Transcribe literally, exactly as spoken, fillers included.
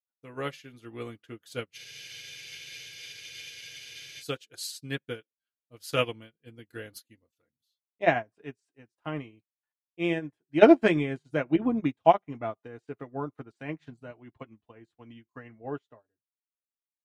the Russians are willing to accept such a snippet of settlement in the grand scheme of things. Yeah, it's it's, it's tiny. And the other thing is, is that we wouldn't be talking about this if it weren't for the sanctions that we put in place when the Ukraine war started.